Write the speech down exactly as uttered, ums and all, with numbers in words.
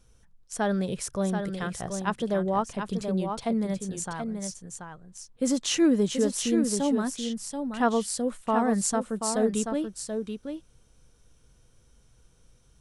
suddenly exclaimed suddenly the Countess, exclaimed after the their walk had after continued walk ten, had minutes continued in ten minutes in silence. Is it true that you, have seen, that so you have seen so much, traveled so far, and suffered so, so deeply? So deeply?